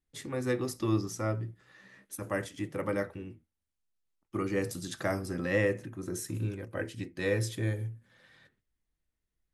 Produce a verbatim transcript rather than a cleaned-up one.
mas é gostoso, sabe? Essa parte de trabalhar com projetos de carros elétricos, assim, a parte de teste é.